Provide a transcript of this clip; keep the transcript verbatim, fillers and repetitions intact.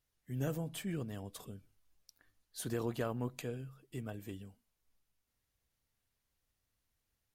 Une aventure naît entre eux, sous des regards moqueurs et malveillants.